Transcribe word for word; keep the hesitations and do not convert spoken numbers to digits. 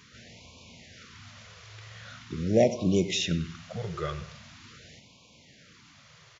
Влад Лексин, Курган.